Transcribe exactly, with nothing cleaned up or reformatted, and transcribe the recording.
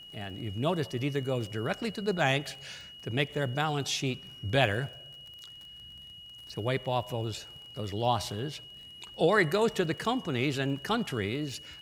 And you've noticed it either goes directly to the banks to make their balance sheet better, to wipe off those, those losses, or it goes to the companies and countries